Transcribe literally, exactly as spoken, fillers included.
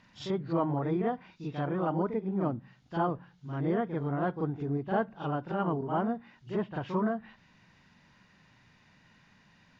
Set Joan Moreira i carrer La Motte Quinyón, tal manera que donarà continuïtat a la trama urbana d'esta zona